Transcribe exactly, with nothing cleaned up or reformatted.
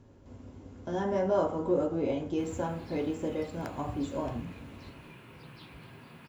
another member of her group agreed and gave some creative suggestion of his own